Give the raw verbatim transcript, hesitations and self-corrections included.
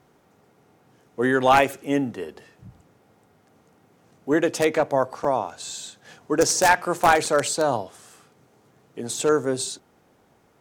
where your life ended. We're to take up our cross. We're to sacrifice ourselves in service